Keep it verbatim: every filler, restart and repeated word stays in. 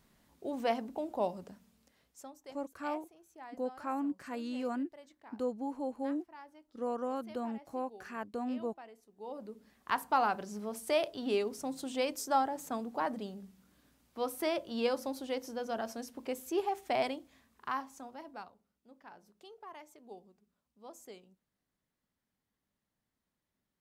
O verbo concorda. São os termos essenciais da oração, kayon, dobu hohu, roro donko kadong bo. Eu pareço gordo. As palavras você e eu são sujeitos da oração do quadrinho. Você e eu são sujeitos das orações porque se referem à ação verbal. No caso, quem parece gordo? Você.